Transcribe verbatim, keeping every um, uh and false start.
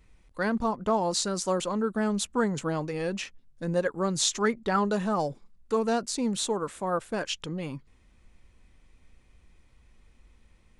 Grandpop Dawes says there's underground springs round the edge, and that it runs straight down to hell, though that seems sort of far-fetched to me.